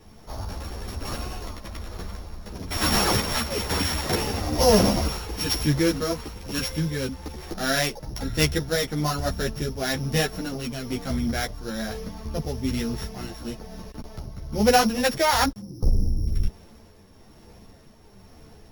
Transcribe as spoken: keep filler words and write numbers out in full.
Oh, just too good, bro. Just too good. Alright, I'm taking a break in Modern Warfare two, but I'm definitely going to be coming back for a couple videos, honestly. Moving on to the next car.